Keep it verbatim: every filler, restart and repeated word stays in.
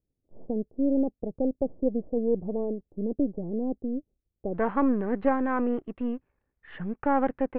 सङ्कीर्णप्रकल्पस्य विषये भवान् किमपि जानाति? तदहं न जानामि इति शङ्का वर्तते।